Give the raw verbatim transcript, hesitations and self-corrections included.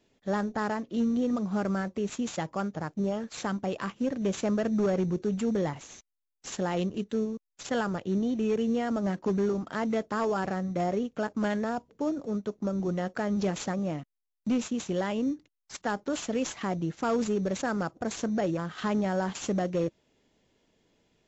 lantaran ingin menghormati sisa kontraknya sampai akhir Desember dua ribu tujuh belas. Selain itu, selama ini dirinya mengaku belum ada tawaran dari klub manapun untuk menggunakan jasanya. Di sisi lain, status Riz Hadi Fauzi bersama Persebaya hanyalah sebagai